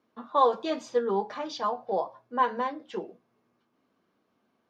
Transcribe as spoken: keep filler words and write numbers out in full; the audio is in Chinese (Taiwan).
然后电磁炉开小火慢慢煮。